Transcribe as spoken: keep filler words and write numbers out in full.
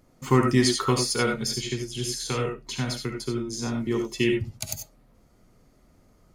For these costs and associated risks are transferred to the Zenbuild team.